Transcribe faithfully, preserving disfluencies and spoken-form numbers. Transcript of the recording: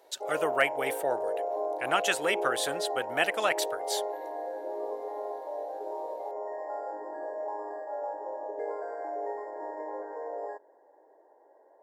are the right way forward. And not just laypersons, but medical experts.